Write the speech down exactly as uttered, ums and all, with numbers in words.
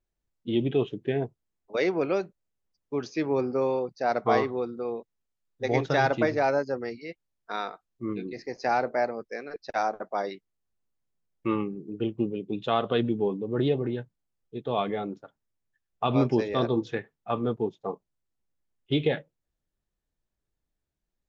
ये भी तो हो सकते हैं। वही बोलो, कुर्सी बोल दो, चारपाई हाँ, बोल दो। लेकिन बहुत सारी चारपाई चीजें। ज्यादा जमेगी। हाँ, हम्म। क्योंकि इसके चार पैर होते हैं ना, चारपाई। हम्म, बिल्कुल बिल्कुल, चार पाई भी बोल दो, बढ़िया बढ़िया। ये तो आ गया आंसर। अब मैं बहुत सही पूछता हूँ यार। तुमसे। अब मैं पूछता हूँ। ठीक है।